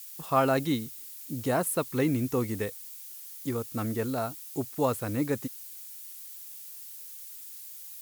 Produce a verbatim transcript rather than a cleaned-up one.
ಹಾಳಾಗಿ gas supply ನಿಂತೋಗಿದೆ. ಇವತ್ ನಮ್ಗೆಲ್ಲ ಉಪ್ವಾಸನೇ ಗತಿ.